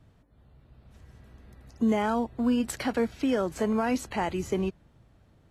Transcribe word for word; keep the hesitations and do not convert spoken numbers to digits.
Now, weeds cover fields and rice paddies in